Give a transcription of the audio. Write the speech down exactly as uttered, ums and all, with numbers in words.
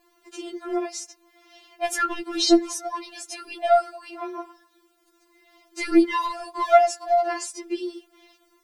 Christ. Answer my question this morning is, do we know who we are? Do we know who God has called us to be?